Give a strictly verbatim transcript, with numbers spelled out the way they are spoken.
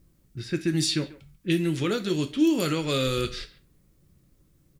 de cette émission. Et nous voilà de retour. Alors, euh,